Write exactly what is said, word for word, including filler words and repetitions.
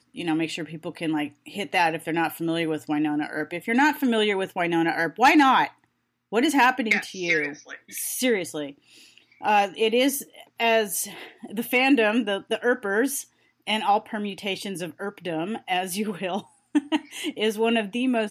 you know, make sure people can, like, hit that if they're not familiar with Wynonna Earp. If you're not familiar with Wynonna Earp, why not? What is happening yeah, to you? Seriously. Seriously. Uh, it is, as the fandom, the, the Earpers, and all permutations of Earpdom, as you will, is one of the most